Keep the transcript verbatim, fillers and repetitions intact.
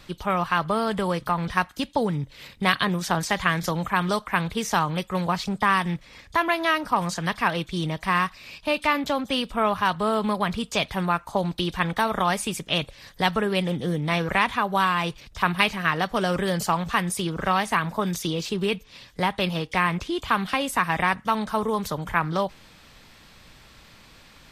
Pearl Harbor โดยกองทัพญี่ปุ่นณอนุสรณ์สถานสงครามโลกครั้งที่สองในกรุงวอชิงตันตามรายงานของสำนักข่าว เอ พี นะคะเหตุการณ์โจมตี Pearl Harbor เมื่อวันที่เจ็ดธันวาคมปีหนึ่งพันเก้าร้อยสี่สิบเอ็ดและบริเวณอื่นๆในรัฐฮาวายทำให้ทหารและพลเรือน สองพันสี่ร้อยสาม คนเสียชีวิตและเป็นเหตุการณ์ที่ทำให้สหรัฐต้องเข้าร่วมสงครามโลก